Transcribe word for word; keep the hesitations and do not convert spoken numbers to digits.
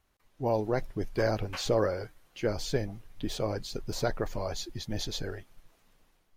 While racked with doubt and sorrow, Jacen decides that the sacrifice is necessary.